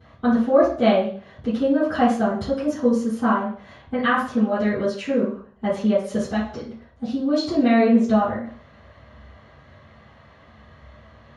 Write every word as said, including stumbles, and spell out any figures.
On the fourth day the king of Khaisar took his host aside and asked him whether it was true, as he had suspected, that he wished to marry his daughter.